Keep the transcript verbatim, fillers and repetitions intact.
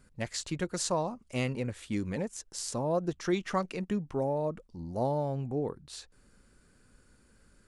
Next, he took a saw and in a few minutes sawed the tree trunk into broad, long boards.